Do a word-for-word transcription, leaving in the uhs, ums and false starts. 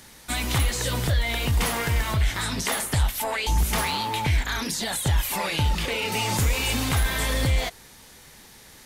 I'm just a freak, freak. I'm just a freak. Baby, breathe my lips.